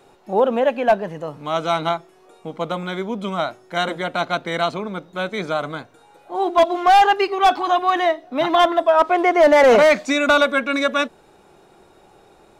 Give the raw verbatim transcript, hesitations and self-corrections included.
और मेरे की लागे थी तो मैं जाऊंगा वो पदम ने भी बुझूंगा कै रुपया टाका तेरह सौ में पैंतीस हजार में ओ बाबू मैं रबी क्यों रखो था बोले मेरी मां ने अपन दे दे रे एक चीर डाले पेटन के पे